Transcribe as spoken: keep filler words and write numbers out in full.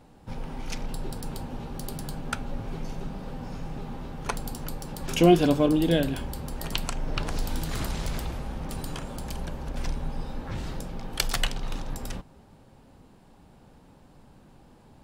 Giovane la farmi di Relia.